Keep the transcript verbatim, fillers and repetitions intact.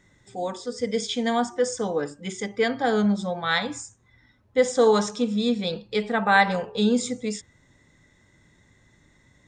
reforço se destinam às pessoas de setenta anos ou mais, pessoas que vivem e trabalham em instituições